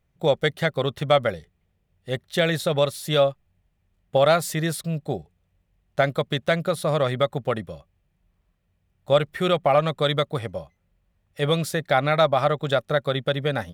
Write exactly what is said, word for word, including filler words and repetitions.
କୁ ଅପେକ୍ଷା କରୁଥିବାବେଳେ ଏକଚାଳିଶ ବର୍ଷୀୟ ପରାସିରିସ୍‌ଙ୍କୁ ତାଙ୍କ ପିତାଙ୍କ ସହ ରହିବାକୁ ପଡ଼ିବ, କର୍ଫ୍ୟୁର ପାଳନ କରିବାକୁ ହେବ ଏବଂ ସେ କାନାଡା ବାହାରକୁ ଯାତ୍ରା କରିପାରିବେ ନାହିଁ ।